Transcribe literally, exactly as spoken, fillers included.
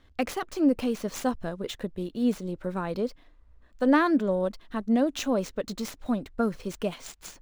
Excepting the case of supper, which could be easily provided, the landlord had no choice but to disappoint both his guests.